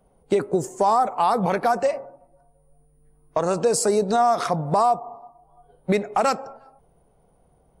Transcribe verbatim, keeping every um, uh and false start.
कि कुफ्फार आग भड़काते और हज़रत सैयदना खब्बाब बिन अरत